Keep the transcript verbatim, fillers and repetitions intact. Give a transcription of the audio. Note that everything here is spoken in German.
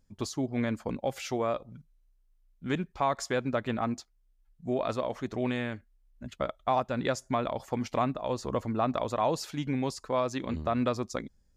Untersuchungen von Offshore-Windparks werden da genannt, wo also auch die Drohne ah, dann erstmal auch vom Strand aus oder vom Land aus rausfliegen muss quasi und mhm. dann da sozusagen